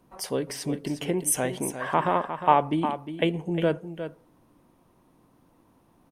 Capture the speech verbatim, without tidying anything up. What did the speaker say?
Fahrzeugs mit dem Kennzeichen H H A B hundert